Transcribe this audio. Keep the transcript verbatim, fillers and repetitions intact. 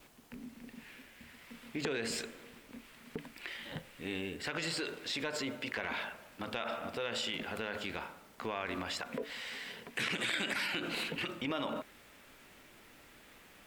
以上です。えー、昨日しがつついたちからまた新しい働きが加わりました。今の